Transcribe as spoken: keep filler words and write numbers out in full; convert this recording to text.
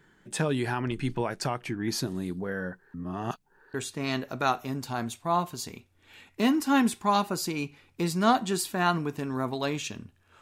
I tell you how many people I talked to recently where uh, understand about end times prophecy. End times prophecy is not just found within Revelation.